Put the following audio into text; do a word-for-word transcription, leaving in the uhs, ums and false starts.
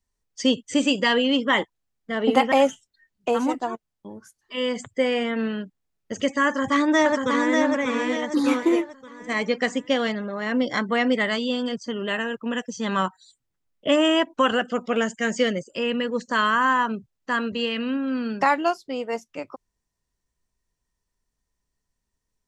Sí, sí, sí, David Bisbal. David Enta- Bisbal me es, gusta ese mucho. también me gusta. Este, mm, es que estaba tratando de recordar el nombre de él, así como que, o sea, yo casi que, bueno, me voy a, mi- ah, voy a mirar ahí en el celular a ver cómo era que se llamaba. Eh, por, la- por, por las canciones. Eh, me gustaba mm, también, mm, Carlos Vives, que